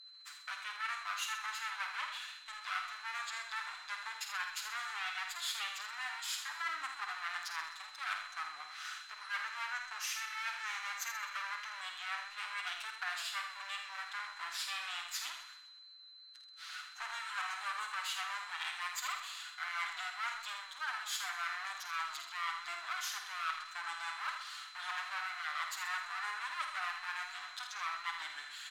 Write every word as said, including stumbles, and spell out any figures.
একেবারে কষা কষা হবে, কিন্তু একেবারে যে দেখো ঝরঝরে হয়ে গেছে, সেই জন্য আমি সামান্য পরিমাণে জল কিন্তু অ্যাড করবো। তো ভালোভাবে কষিয়ে নেওয়া হয়ে গেছে, মোটামুটি মিডিয়াম ফ্লেমে রেখে পাঁচ সাত মিনিট মতন কষিয়ে নিয়েছি। খুবই ভালোভাবে কষানো হয়ে গেছে। আর এবার কিন্তু আমি সামান্য জল যেটা অ্যাড দেবো সেটা অ্যাড করে দেবো। ভালোভাবে নাড়াচাড়া করে নেবো, তারপরে কিন্তু জলটা দেবে।